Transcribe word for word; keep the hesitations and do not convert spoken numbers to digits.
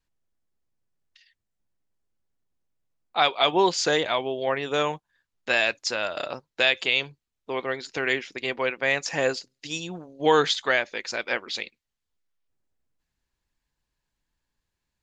I I will say, I will warn you though, that uh that game, Lord of the Rings: The Third Age for the Game Boy Advance, has the worst graphics I've ever seen.